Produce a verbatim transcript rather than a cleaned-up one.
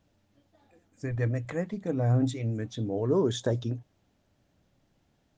The Democratic Alliance in Mtshimolo is taking